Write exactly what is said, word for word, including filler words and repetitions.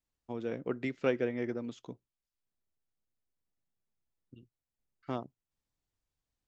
हो जाए, और डीप फ्राई करेंगे एकदम उसको। हाँ।